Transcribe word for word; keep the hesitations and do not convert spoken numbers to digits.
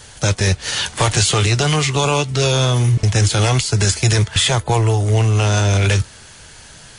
foarte solidă în Užhorod. Intenționăm să deschidem și acolo un lector